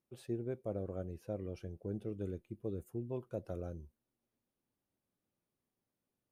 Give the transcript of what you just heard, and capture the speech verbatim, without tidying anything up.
sirve para organizar los encuentros del equipo de fútbol catalán.